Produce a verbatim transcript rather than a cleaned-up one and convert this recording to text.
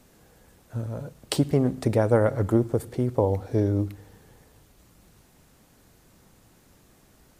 Uh, keeping together a group of people who